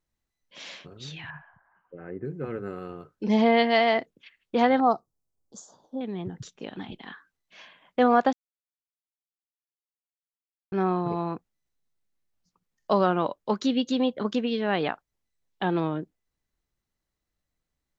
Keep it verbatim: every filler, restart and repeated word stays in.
いやいや、いろいろあるな。ー、ねえ。いや、でも、生命の危機はないな。でも私、あはい。のーお、あの、置き引きみ、置き引きじゃないや。あの、